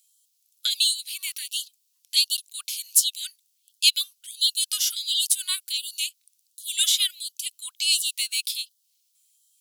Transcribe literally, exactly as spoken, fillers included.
আমি অভিনেতাদের তাদের কঠিন জীবন এবং ক্রমাগত সমালোচনার কারণে খোলসের মধ্যে কুটিয়ে যেতে দেখি।